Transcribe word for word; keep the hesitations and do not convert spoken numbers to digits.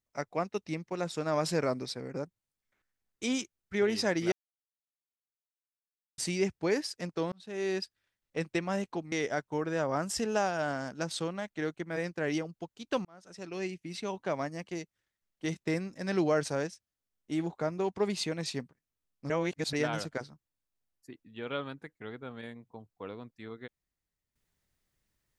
a cuánto tiempo la zona va cerrándose, ¿verdad? Y Sí, priorizaría, claro. sí, después, entonces, en temas de comer, acorde avance la, la zona, creo que me adentraría un poquito más hacia los edificios o cabañas que, que estén en el lugar, ¿sabes? Y buscando provisiones siempre. No creo que sería en ese Claro. caso. Sí, yo realmente creo que también concuerdo contigo que